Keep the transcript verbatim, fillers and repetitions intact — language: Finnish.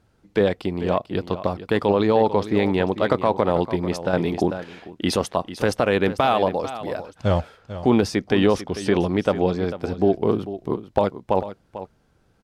tyyppejäkin ja, ja, ja tota, keikolla oli okosti jengiä, mutta aika kaukana oltiin mistään niin kuin isosta festareiden päälavoista vielä. Joo, joo. Kunnes sitten joskus silloin, mitä vuosia sitten se bu, pal, pal, pal,